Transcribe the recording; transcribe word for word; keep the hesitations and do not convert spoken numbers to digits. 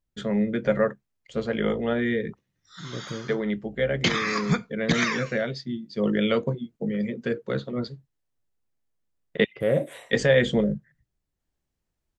son de terror. O sea, salió una de, Ok. de Winnie Pooh que era que eran animales reales y se volvían locos y comían gente después o algo así. Eh, ¿Qué? esa es una.